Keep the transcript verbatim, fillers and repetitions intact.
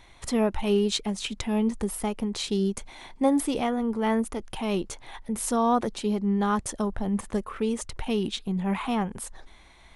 After a page, as she turned the second sheet, Nancy Ellen glanced at Kate and saw that she had not opened the creased page in her hands.